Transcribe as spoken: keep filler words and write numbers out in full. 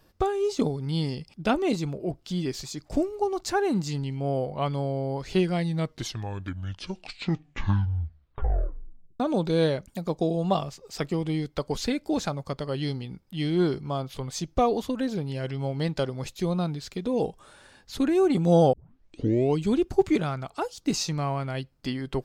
般以上にダメージも大きいですし、今後のチャレンジにも、あのー、弊害になってしまうで、めちゃくちゃなので、なんかこう、まあ、先ほど言った、こう、成功者の方が言う、言う、まあ、その失敗を恐れずにやるもメンタルも必要なんですけど、それよりも、こう、よりポピュラーな飽きてしまわないっていうと